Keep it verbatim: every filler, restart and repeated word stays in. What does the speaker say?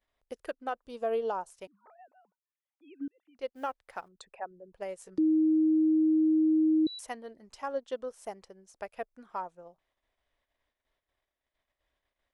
It could not be very lasting. He did not come to Camden Place and send an intelligible sentence by Captain Harville.